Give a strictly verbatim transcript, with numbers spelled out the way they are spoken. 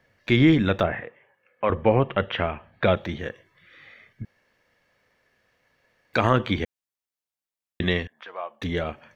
कि ये लता है और बहुत अच्छा गाती है। कहाँ की है? ने जवाब दिया,